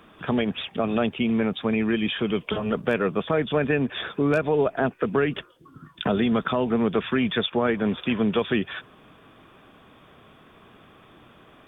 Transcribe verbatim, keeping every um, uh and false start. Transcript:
coming on nineteen minutes when he really should have done better. The sides went in level at the break. Ali McColgan with a free just wide, and Stephen Duffy